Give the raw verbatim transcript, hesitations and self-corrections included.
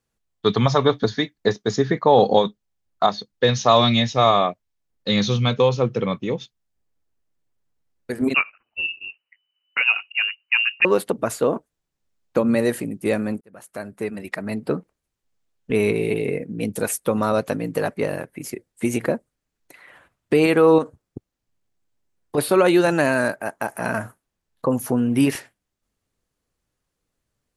¿Tú tomas algo especi- específico o, o has pensado en esa, en esos métodos alternativos? Pues mira, todo esto pasó, tomé definitivamente bastante medicamento, eh, mientras tomaba también terapia fisi- física, pero pues solo ayudan a, a- a- a confundir